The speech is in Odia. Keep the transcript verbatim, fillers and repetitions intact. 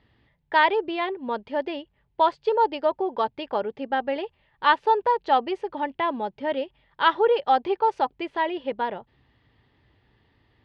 କାରିବିଆନ୍ ମଧ୍ୟ ଦେଇ ପଶ୍ଚିମ ଦିଗକୁ ଗତି କରୁଥିବା ବେଳେ ଆସନ୍ତା ଚବିଶ ଘଣ୍ଟା ମଧ୍ୟରେ ଆହୁରି ଅଧିକ ଶକ୍ତିଶାଳୀ ହେବାର